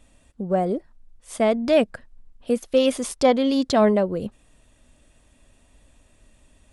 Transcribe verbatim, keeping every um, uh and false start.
"Well," said Dick, his face steadily turned away.